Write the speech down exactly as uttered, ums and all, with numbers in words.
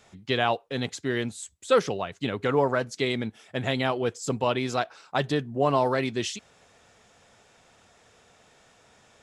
get out and experience social life, you know, go to a Reds game and, and hang out with some buddies. I, I did one already this year.